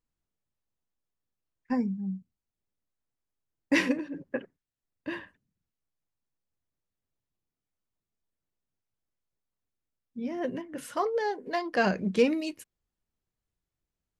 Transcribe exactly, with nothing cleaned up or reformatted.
はい、うん。いや、なんかそんな、なんか厳密